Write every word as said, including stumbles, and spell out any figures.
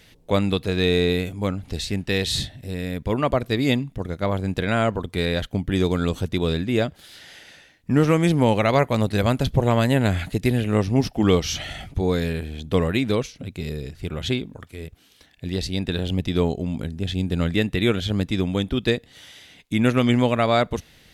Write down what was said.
cuando te de, bueno, te sientes eh, por una parte bien, porque acabas de entrenar, porque has cumplido con el objetivo del día. No es lo mismo grabar cuando te levantas por la mañana, que tienes los músculos pues doloridos, hay que decirlo así, porque el día siguiente les has metido un, el día siguiente no, el día anterior les has metido un buen tute, y no es lo mismo grabar pues